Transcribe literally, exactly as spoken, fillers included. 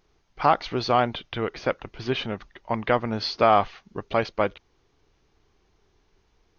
Parkes resigned to accept a position on Governor's staff, replaced by